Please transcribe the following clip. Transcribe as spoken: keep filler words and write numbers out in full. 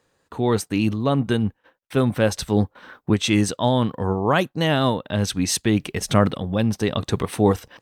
Of course, the London Film Festival, which is on right now as we speak. It started on Wednesday, October fourth,